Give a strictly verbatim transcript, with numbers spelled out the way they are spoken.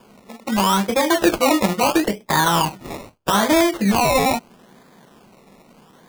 나한테 생각해 좋은 방법이겠다. 나는 근데